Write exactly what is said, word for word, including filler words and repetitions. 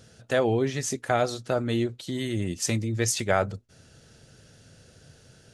Até hoje esse caso está meio que sendo investigado.